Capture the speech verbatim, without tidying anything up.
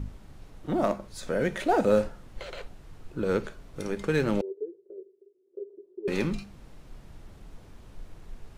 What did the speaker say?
Well, it's very clever. Look, when we put in a water, stream.